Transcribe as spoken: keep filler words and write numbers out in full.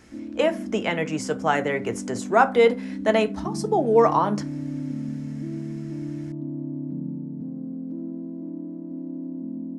If the energy supply there gets disrupted, then a possible war on